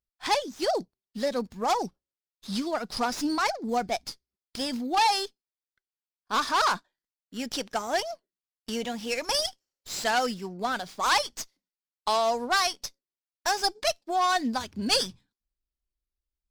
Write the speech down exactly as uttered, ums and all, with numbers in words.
Hey, you, little bro! You are crossing my orbit. Give way! Aha! You keep going? You don't hear me? So you wanna fight? All right. As a big one like me,